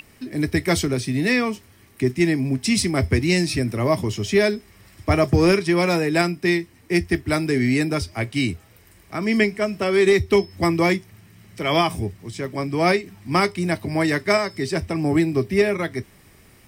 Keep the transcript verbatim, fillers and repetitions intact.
en este caso las Irineos, que tienen muchísima experiencia en trabajo social, para poder llevar adelante este plan de viviendas aquí. A mí me encanta ver esto cuando hay trabajo, o sea, cuando hay máquinas como hay acá, que ya están moviendo tierra, que